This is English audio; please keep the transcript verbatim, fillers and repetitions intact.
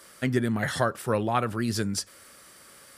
find it in my heart for a lot of reasons.